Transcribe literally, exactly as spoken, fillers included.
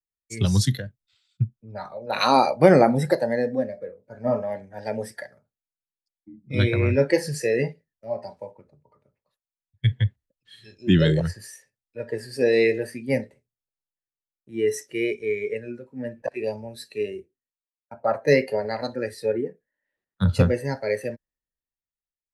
La Es música. no, no, bueno, la música también es buena, pero pero no, no, no es la música, no. La Eh, cámara. lo que sucede no, tampoco, tampoco, tampoco. Dime, Lo lo dime. suc lo que sucede es lo siguiente, y es que, eh, en el documental, digamos que, aparte de que va narrando la historia, muchas Ajá. veces aparece